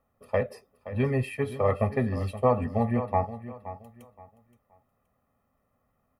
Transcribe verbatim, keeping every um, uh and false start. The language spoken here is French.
retraite, deux messieurs se racontaient des histoires du bon vieux temps.